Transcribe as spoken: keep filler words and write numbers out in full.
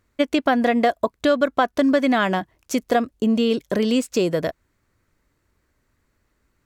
രണ്ടായിരത്തിപന്ത്രണ്ട് October പത്തൊൻപതിനാണ് ചിത്രം ഇന്ത്യയിൽ release ചെയ്തത്.